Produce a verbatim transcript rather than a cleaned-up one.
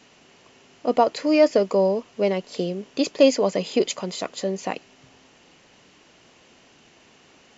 about two years ago when I came this place was A huge construction site